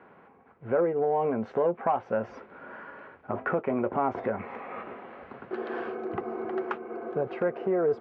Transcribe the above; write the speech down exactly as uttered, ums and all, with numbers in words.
very long and slow process of cooking the Pascha. The trick here is